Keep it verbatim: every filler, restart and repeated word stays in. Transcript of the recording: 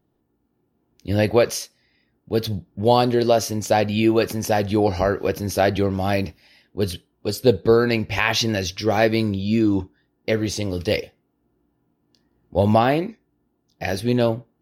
You're like, what's what's wanderlust inside you? What's inside your heart? What's inside your mind? What's what's the burning passion that's driving you every single day? Well, mine, as we know,